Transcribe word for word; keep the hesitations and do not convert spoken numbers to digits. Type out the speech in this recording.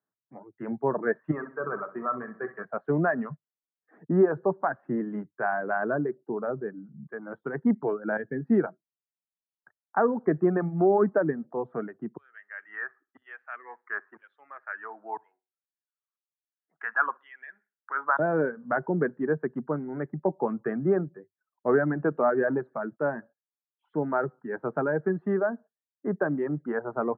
un tiempo reciente relativamente, que es hace un año, y esto facilitará la lectura del, de nuestro equipo, de la defensiva. Algo que tiene muy talentoso el equipo de Bengalíes, y es algo que si le sumas a Joe Burrow, que ya lo tienen, pues va a, va a convertir este equipo en un equipo contendiente. Obviamente todavía les falta sumar piezas a la defensiva y también piezas a la